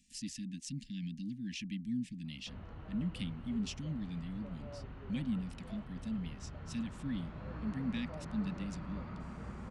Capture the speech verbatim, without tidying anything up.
He said that sometime a deliverer should be born for the nation, a new king even stronger than the old ones, mighty enough to conquer its enemies, set it free, and bring back the splendid days of old.